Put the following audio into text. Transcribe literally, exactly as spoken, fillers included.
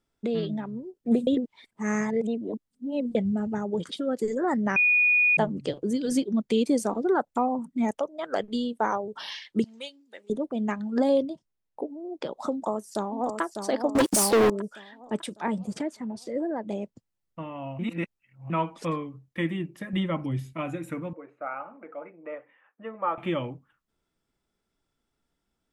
đi Ừm. ngắm bình minh. À, đi nghe biển mà vào buổi trưa thì rất là nắng, tầm, Ừm. kiểu, dịu dịu một tí thì gió rất là to, nên là tốt nhất là đi vào bình minh, bởi vì lúc ấy nắng lên ấy, cũng, kiểu, không có Không gió, có tóc sẽ không gió, bị tóc sẽ xù, gió và chụp ảnh thì chắc chắn nó sẽ rất là đẹp. Ờ, nghĩ thế nó ừ, thế thì sẽ đi vào buổi s à, dậy sớm vào buổi sáng để có hình đẹp. Nhưng mà, kiểu